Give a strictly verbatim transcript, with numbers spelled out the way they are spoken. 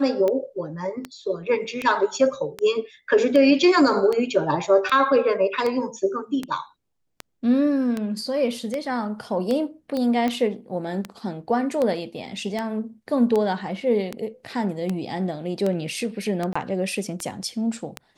们有我们所认知上的一些口音，可是对于真正的母语者来说，他会认为他的用词更地道。嗯，所以实际上口音不应该是我们很关注的一点，实际上更多的还是看你的语言能力，就是你是不是能把这个事情讲清楚，